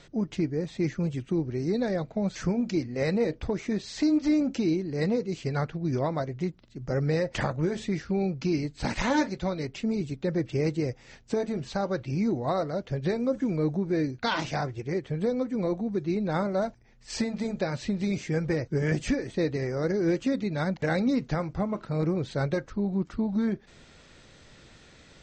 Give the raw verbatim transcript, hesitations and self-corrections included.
우티베 세슌지 두브레 예나야 콘 슝기 레네 토슈 신진기 레네디 시나투고 요아 말이디 버메 자구여 세슌기 자타기 토네 팀이지 때베 제제 저팀 사바디와라 전쟁업 중 어구베 까샤브지레 전쟁업 중 어구베디 나라 신진당 신진宣배 öçü 세대요레 öçü디 난 랑이 담파마 컨루 산다 투구 투구